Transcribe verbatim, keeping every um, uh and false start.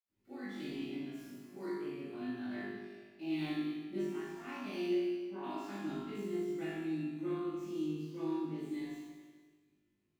foraging and the support they give one another. And this past Friday, we're always talking about business, revenue, growing teams, growing business.